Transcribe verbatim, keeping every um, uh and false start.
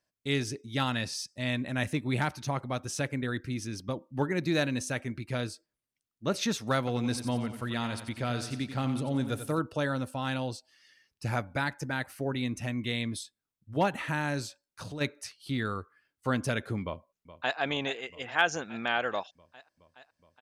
is Giannis. And, and I think we have to talk about the secondary pieces, but we're going to do that in a second because let's just revel in this moment for Giannis because he becomes only the third player in the finals to have back-to-back forty and ten games. What has clicked here for Antetokounmpo? I, I mean, it, it hasn't mattered a